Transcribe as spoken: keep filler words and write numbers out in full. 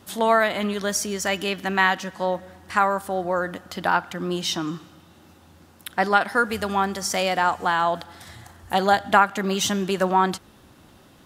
Flora and Ulysses, I gave the magical, powerful word to Doctor Measham. I let her be the one to say it out loud. I let Doctor Measham be the one to